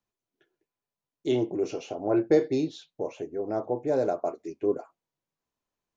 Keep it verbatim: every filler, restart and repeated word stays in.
Incluso Samuel Pepys poseyó una copia de la partitura.